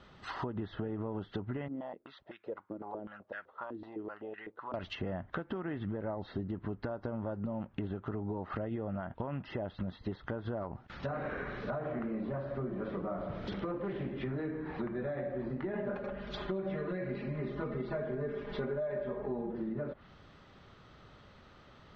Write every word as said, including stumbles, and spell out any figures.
В ходе своего выступления и спикер парламента Абхазии Валерий Кварчия, который избирался депутатом в одном из округов района. Он, в частности, сказал: так дальше нельзя строить государство. сто тысяч человек выбирает президента, сто человек, если не сто пятьдесят человек собирается у президента.